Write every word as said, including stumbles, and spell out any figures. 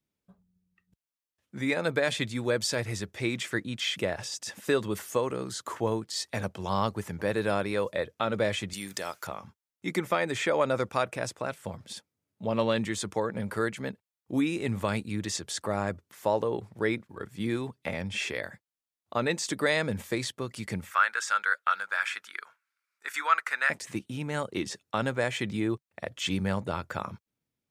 The Unabashed You website has a page for each guest, filled with photos, quotes, and a blog with embedded audio at unabashed you dot com. You can find the show on other podcast platforms. Want to lend your support and encouragement? We invite you to subscribe, follow, rate, review, and share. On Instagram and Facebook, you can find us under Unabashed You. If you want to connect, the email is unabashedyou at gmail dot com.